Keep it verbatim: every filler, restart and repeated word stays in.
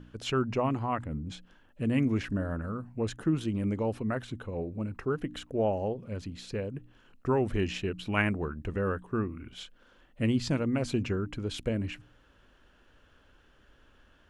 Sir John Hawkins, an English mariner, was cruising in the Gulf of Mexico when a terrific squall, as he said, drove his ships landward to Veracruz, and he sent a messenger to the Spanish.